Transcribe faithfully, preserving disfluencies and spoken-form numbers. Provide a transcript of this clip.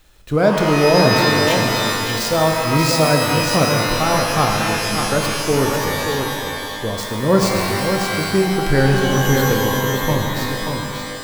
To add to the wall insulation, the south re-side the front and piled high with compressed forward fails, whilst the north side is being prepared as a winter stable for the opponents.